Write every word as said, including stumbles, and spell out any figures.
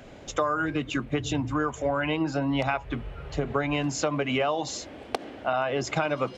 starter that you're pitching three or four innings and you have to, to bring in somebody else uh, is kind of a